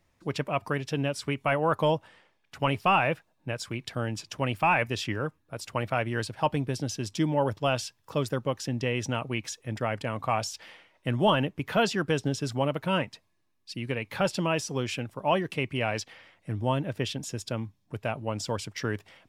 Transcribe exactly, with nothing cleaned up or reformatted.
which have upgraded to NetSuite by Oracle. twenty-five, NetSuite turns twenty-five this year. That's twenty-five years of helping businesses do more with less, close their books in days, not weeks, and drive down costs. And one, because your business is one of a kind. So you get a customized solution for all your K P Is in one efficient system with that one source of truth.